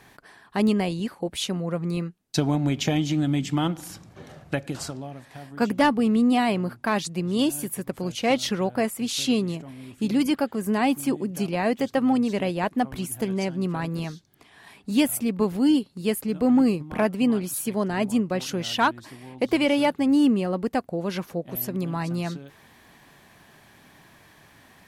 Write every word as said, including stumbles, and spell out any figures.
а не на их общем уровне. So when we're changing them each month, когда мы меняем их каждый месяц, это получает широкое освещение. И люди, как вы знаете, уделяют этому невероятно пристальное внимание. Если бы вы, если бы мы продвинулись всего на один большой шаг, это, вероятно, не имело бы такого же фокуса внимания.